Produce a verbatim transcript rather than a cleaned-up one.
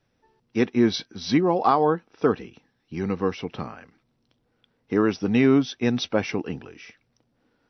It is zero hour thirty, Universal Time. Here is the news in special English.